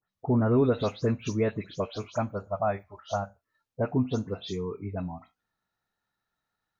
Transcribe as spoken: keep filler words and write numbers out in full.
conegudes als temps soviètics pels seus camps de treball forçat, de concentració i de mort.